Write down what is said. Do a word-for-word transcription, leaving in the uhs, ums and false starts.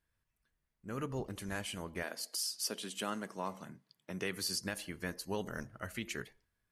Notable international guests such as John McLaughlin and Davis's nephew Vince Wilburn are featured.